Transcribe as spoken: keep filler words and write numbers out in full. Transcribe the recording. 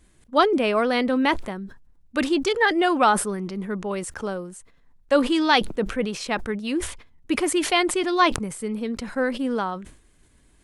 One day Orlando met them, but he did not know Rosalind in her boy's clothes, though he liked the pretty shepherd youth because he fancied a likeness in him to her he loved.